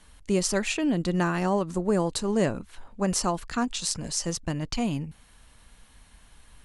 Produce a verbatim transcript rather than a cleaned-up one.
the assertion and denial of the will to live when self-consciousness has been attained.